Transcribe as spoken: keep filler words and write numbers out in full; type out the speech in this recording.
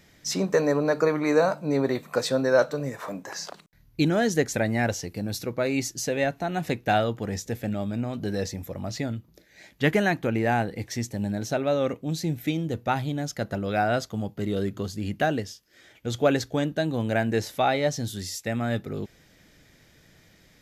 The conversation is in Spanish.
sin tener una credibilidad ni verificación de datos ni de fuentes. Y no es de extrañarse que nuestro país se vea tan afectado por este fenómeno de desinformación, ya que en la actualidad existen en El Salvador un sinfín de páginas catalogadas como periódicos digitales, los cuales cuentan con grandes fallas en su sistema de producción.